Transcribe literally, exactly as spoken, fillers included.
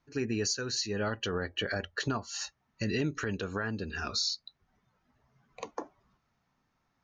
currently the associate art director at Knopf, an imprint of Random House.